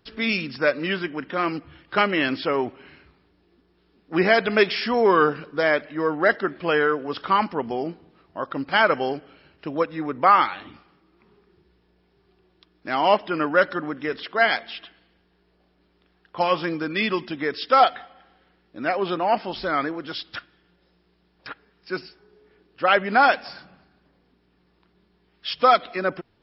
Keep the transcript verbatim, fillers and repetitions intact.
speeds that music would come come in. So we had to make sure that your record player was comparable or compatible to what you would buy. Now, often a record would get scratched, causing the needle to get stuck. And that was an awful sound. It would just, just drive you nuts. Stuck in a